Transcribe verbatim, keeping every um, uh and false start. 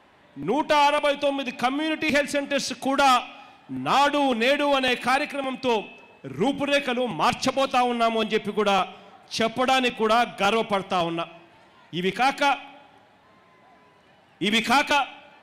నూట అరవై తొమ్మిది కమ్యూనిటీ హెల్త్ సెంటర్స్ కూడా నాడు నేడు అనే కార్యక్రమంతో రూపురేఖలు మార్చబోతా ఉన్నాము అని చెప్పి కూడా చెప్పడానికి కూడా గర్వపడతా ఉన్నా. ఇవి కాక ఇవి కాక